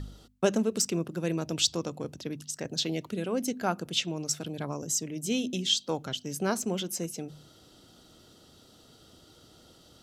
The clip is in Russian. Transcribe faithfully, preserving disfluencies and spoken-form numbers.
В этом выпуске мы поговорим о том, что такое потребительское отношение к природе, как и почему оно сформировалось у людей и что каждый из нас может с этим